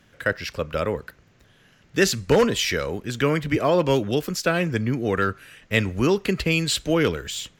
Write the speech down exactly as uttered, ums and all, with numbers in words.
cartridge club dot org. This bonus show is going to be all about Wolfenstein: The New Order and will contain spoilers.